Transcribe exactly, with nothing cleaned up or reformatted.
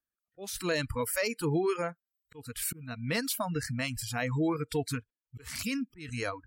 Apostelen en profeten horen tot het fundament van de gemeente. Zij horen tot de beginperiode.